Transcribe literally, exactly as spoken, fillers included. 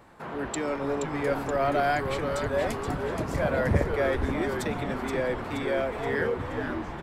We're doing a little Via Ferrata action today. Got our head guide youth taking a V I P out here.